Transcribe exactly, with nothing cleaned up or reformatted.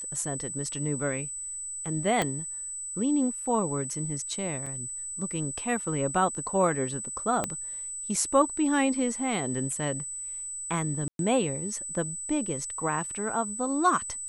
assented Mister Newberry, and then, leaning forwards in his chair and looking carefully about the corridors of the club, he spoke behind his hand and said, "And the mayor's the biggest grafter of the lot.